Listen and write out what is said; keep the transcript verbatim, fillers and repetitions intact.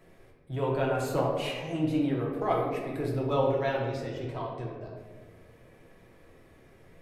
you're going to start changing your approach because the world around you says you can't do it that way.